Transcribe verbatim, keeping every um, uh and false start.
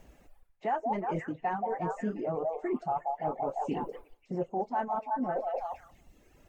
Jasmine is the founder and C E O of Pretty Talk, L L C. She's a full-time entrepreneur,